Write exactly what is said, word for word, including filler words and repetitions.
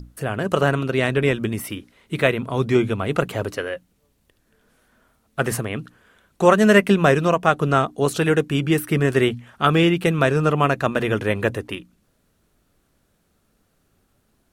ത്തിലാണ് പ്രധാനമന്ത്രി Anthony Albanese ഇക്കാര്യം ഔദ്യോഗികമായി പ്രഖ്യാപിച്ചത്. അതേസമയം കുറഞ്ഞ നിരക്കിൽ മരുന്നുറപ്പാക്കുന്ന ഓസ്ട്രേലിയയുടെ പി ബി എസ് സ്കീമിനെതിരെ അമേരിക്കൻ മരുന്ന് നിർമ്മാണ കമ്പനികൾ രംഗത്തെത്തി.